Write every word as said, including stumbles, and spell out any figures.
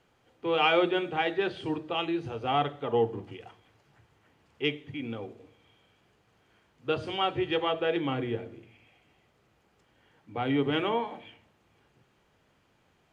તો આયોજન થાય છે સુડતાલીસ હજાર કરોડ રૂપિયા, એકથી નવ. દસમાંથી જવાબદારી મારી આવી. ભાઈઓ બહેનો,